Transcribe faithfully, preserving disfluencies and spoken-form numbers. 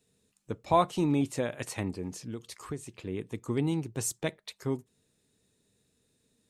The parking meter attendant looked quizzically at the grinning, bespectacled